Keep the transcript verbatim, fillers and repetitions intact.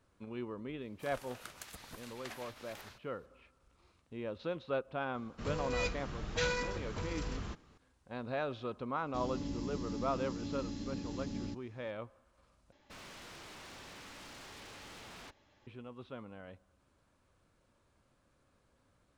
we were meeting chapel in the Wake Forest Baptist Church. He has since that time been on our campus on many occasions and has, uh, to my knowledge, delivered about every set of special lectures we have of the seminary.